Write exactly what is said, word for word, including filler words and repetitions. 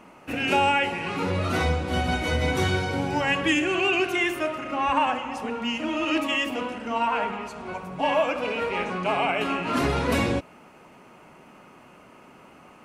Flying, when beauty's the prize, when beauty's the prize, what mortal is dying?